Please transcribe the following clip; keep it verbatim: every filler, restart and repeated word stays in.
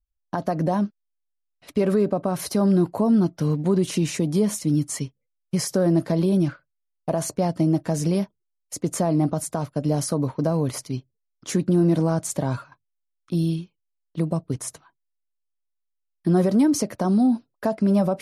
А тогда, впервые попав в темную комнату, будучи еще девственницей и стоя на коленях, распятой на козле, специальная подставка для особых удовольствий, чуть не умерла от страха и любопытства. Но вернемся к тому, как меня вообще